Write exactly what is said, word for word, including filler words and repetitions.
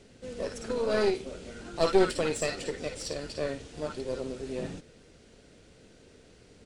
That's cool. I, I'll do a twenty cent trick next turn too. I might do that on the video.